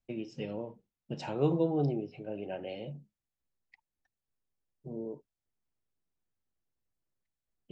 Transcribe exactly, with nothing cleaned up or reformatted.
여기 있어요. 작은 고모님이 생각이 나네. 그